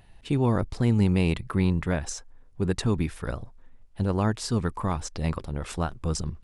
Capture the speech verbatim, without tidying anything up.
She wore a plainly made green dress with a Toby frill, and a large silver cross dangled on her flat bosom.